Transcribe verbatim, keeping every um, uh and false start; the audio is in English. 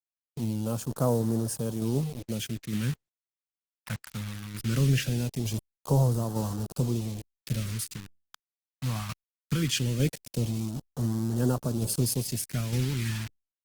našu kávovú minisériu v našom týme, tak uh, sme rozmýšľali nad tým, že koho zavoláme, kto bude teda hostom. No a prvý človek, ktorý mňa napadne v súvislosti s kávou, je